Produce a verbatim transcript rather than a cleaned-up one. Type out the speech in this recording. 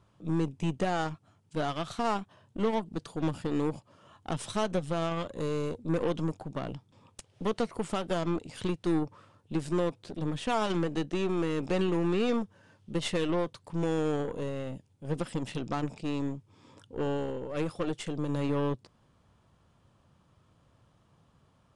מדידה והערכה, לא רק בתחום החינוך, הפכה דבר אה, מאוד מקובל. באותה תקופה גם החליטו לבנות, למשל, מדדים אה, בינלאומיים בשאלות כמו אה, רווחים של בנקים, או היכולת של מניות.